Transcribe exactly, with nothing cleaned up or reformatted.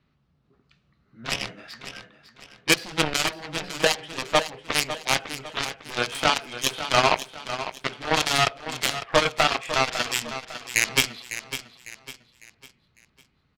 Man, that's good. This is the novel. This is actually a couple of things after the, the shot you just saw. It's one up, one up, profile shot. I mean,